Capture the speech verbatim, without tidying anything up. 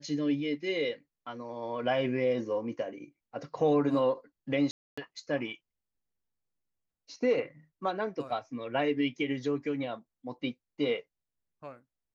ちの家で、あのー、ライブ映像を見たり、あとコールの練習したりして、まあなんとかそのライブ行ける状況には持っていって、はい。